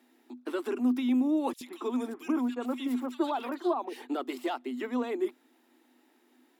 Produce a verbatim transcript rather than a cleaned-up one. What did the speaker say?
Зазирнути йому у очі, коли вони зберуться на твій фестиваль реклами на десятий ювілейний